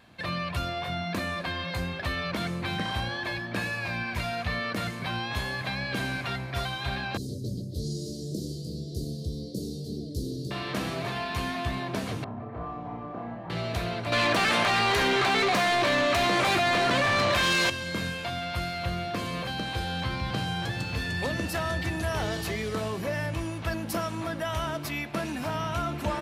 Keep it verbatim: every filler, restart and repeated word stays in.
ที่เราเห็นเป็นธรรมดาที่ปัญหาความ